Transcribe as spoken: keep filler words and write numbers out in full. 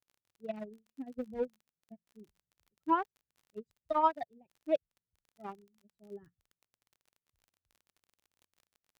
yeah, rechargeable battery because they store the electric from the solar.